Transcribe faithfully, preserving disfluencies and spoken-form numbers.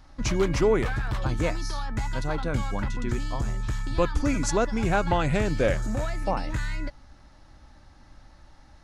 Don't you enjoy it? Ah, uh, yes, but I don't want to do it iron. But please let me have my hand there. Why?